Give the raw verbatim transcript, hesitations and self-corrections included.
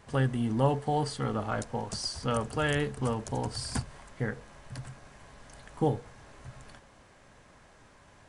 play the low pulse or the high pulse. So play low pulse here. Cool.